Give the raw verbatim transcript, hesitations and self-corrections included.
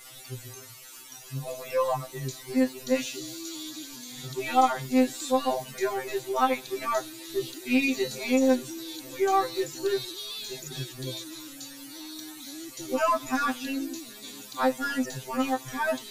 But we are is his mission. We are his salt. We are his light. We are his feet, his hands. We are his lips in this world. When our passion, I find that when our passion